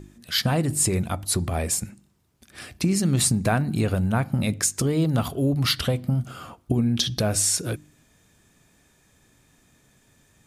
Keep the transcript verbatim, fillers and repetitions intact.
Schneidezähnen abzubeißen. Diese müssen dann ihren Nacken extrem nach oben strecken und das